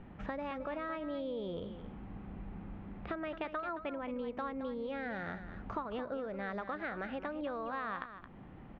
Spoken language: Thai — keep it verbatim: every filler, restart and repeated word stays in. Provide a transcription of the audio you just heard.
แสดงก็ได้นี่ทำไมแกต้องเอาเป็นวันนี้ตอนนี้อ่ะของอย่างอื่นน่ะเราก็หามาให้ตั้งเยอะอ่ะ